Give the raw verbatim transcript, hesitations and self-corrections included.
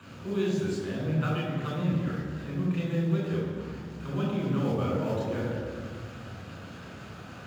Who is this man, and how did you come in here? And who came in with you? And what do you know about it altogether?